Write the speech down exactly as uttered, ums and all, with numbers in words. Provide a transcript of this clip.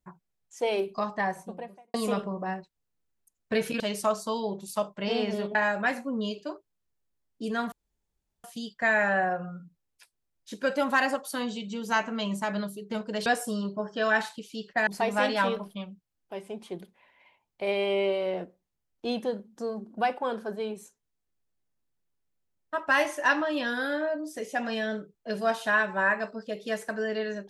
Sei. Cortar assim, Tu por prefere cima, assim? por baixo. Prefiro ele só solto, só preso, Uhum. tá mais bonito e não fica. Tipo, eu tenho várias opções de, de usar também, sabe? Eu não fi- tenho que deixar assim, porque eu acho que fica. Consigo Faz variar um sentido. pouquinho. Faz sentido. É, E tu, tu vai quando fazer isso? Rapaz, amanhã, não sei se amanhã eu vou achar a vaga, porque aqui as cabeleireiras é